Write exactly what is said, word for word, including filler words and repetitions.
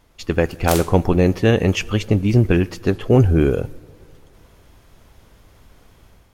Die vertikale Komponente entspricht in diesem Bild der Tonhöhe.